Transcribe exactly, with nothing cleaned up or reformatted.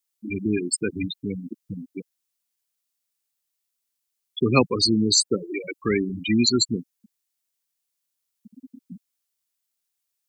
it is that he's going to come again. So help us in this study, I pray in Jesus' name.